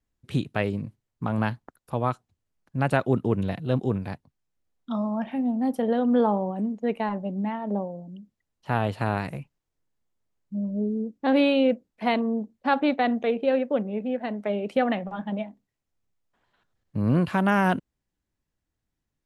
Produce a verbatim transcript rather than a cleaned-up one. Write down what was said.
ผิไปมั้งนะเพราะว่าน่าจะอุ่นๆแหละเริ่มอุ่นแล้วอ๋อถ้างั้นน่าจะเริ่มร้อนจะกลายเป็นหน้าร้อนใช่ใช่อืมถ้าพี่แพลนถ้าพี่แพลนไปเที่ยวญี่ปุ่นนี่พี่แพลนไปเที่ยวไหนบ้างคะเนี่ยอืมถ้าหน้า